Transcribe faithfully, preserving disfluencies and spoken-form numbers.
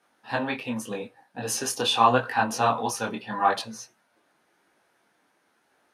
Henry Kingsley and his sister Charlotte Cantor also became writers.